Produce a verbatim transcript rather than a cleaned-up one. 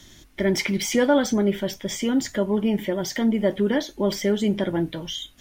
Transcripció de les manifestacions que vulguin fer les candidatures o els seus interventors.